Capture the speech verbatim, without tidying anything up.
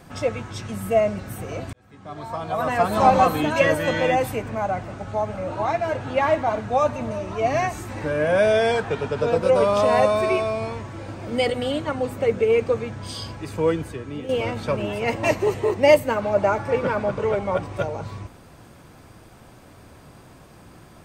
Ličević iz Zenice. Ona je osvojila dvjesto pedeset maraka kupovine u Ajvar i Ajvar godine je broj četiri. Nermina Mustajbegović. Iz Fojnice, nije. Nije, nije. Ne znamo odakle, imamo broj mobitela.